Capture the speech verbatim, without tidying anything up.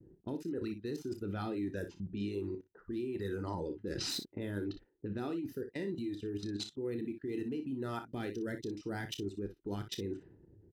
ultimately, this is the value that's being created in all of this. And the value for end users is going to be created maybe not by direct interactions with blockchains,